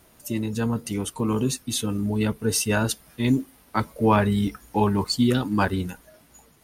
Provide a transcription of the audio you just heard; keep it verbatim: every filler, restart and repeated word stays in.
Tienen llamativos colores y son muy apreciadas en acuariología marina.